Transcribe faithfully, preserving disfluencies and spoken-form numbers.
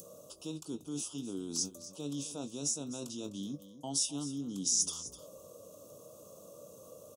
Quelque peu frileuse. Khalifa Gassama Diaby, ancien ministre.